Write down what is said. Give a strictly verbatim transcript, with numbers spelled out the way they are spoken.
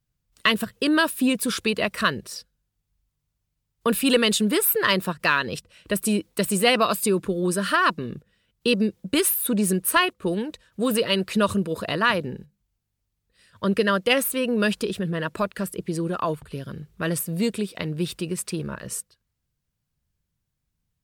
einfach immer viel zu spät erkannt. Und viele Menschen wissen einfach gar nicht, dass die, dass sie selber Osteoporose haben. Eben bis zu diesem Zeitpunkt, wo sie einen Knochenbruch erleiden. Und genau deswegen möchte ich mit meiner Podcast-Episode aufklären, weil es wirklich ein wichtiges Thema ist.